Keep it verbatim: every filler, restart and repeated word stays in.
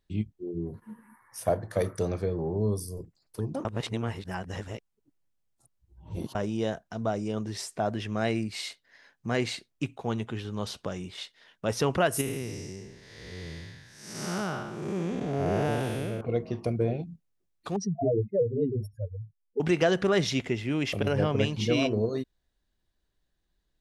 Chico, sabe, Caetano Veloso, tudo Tava nem mais nada, velho. hit. Bahia, a Bahia é um dos estados mais, mais icônicos do nosso país. Vai ser um prazer. Por aqui também. Com certeza. Obrigado pelas dicas, viu? Quando Espero vier por aqui, dê um realmente alô.